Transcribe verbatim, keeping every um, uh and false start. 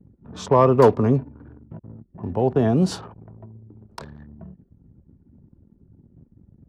slotted opening on both ends.